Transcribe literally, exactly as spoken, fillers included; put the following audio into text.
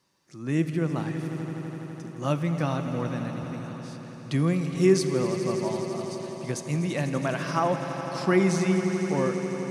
Live your life loving God more than anything else, doing His will above all else, because in the end, no matter how crazy or